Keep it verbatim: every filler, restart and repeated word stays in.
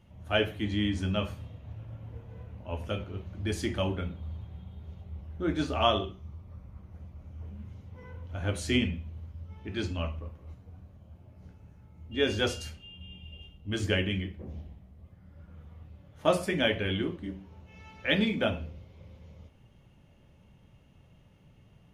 five kilograms is enough of the desi cow dung. So it is all, I have seen, it is not proper. Yes, just misguiding it. First thing I tell you, any dung